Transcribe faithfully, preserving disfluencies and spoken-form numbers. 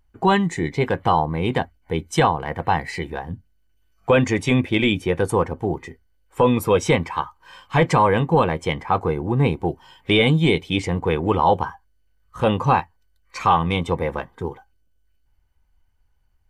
官指这个倒霉的被叫来的办事员。官指精疲力竭地做着布置，封锁现场，还找人过来检查鬼屋内部，连夜提审鬼屋老板。很快，场面就被稳住了。